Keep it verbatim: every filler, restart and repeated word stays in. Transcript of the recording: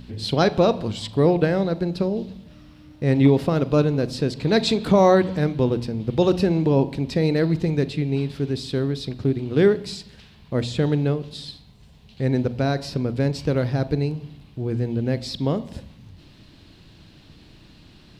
Swipe up or scroll down, I've been told, and you will find a button that says Connection Card and Bulletin. The bulletin will contain everything that you need for this service, including lyrics, our sermon notes, and in the back, some events that are happening within the next month.